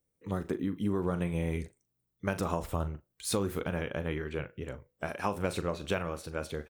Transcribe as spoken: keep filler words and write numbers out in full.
Mark, that you, you were running a mental health fund solely for, and I, I know you're a, you know, a health investor, but also generalist investor.